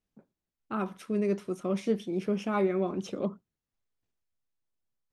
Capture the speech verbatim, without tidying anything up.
U P 出那个吐槽视频，说杀人网球。